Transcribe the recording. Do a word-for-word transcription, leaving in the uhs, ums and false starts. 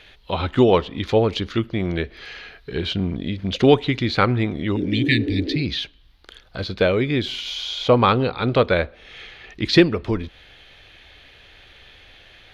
og har gjort i forhold til flygtningene, øh, sådan i den store kirkelige sammenhæng, jo ligger en parentes. Altså, der er jo ikke så mange andre der eksempler på det.